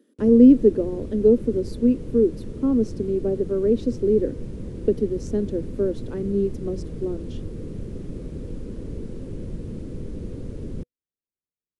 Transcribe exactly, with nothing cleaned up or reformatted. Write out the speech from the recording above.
I leave the gall and go for the sweet fruits promised to me by the voracious leader, but to the center first I needs must plunge.